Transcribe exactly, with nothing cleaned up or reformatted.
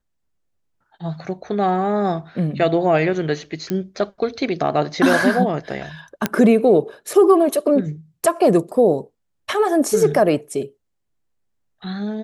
아, 그렇구나. 야, 음. 너가 알려준 레시피 진짜 꿀팁이다. 나 집에 가서 해먹어야겠다, 야. 아, 그리고 소금을 조금 응, 적게 넣고 파마산 치즈가루 응. 있지? 아,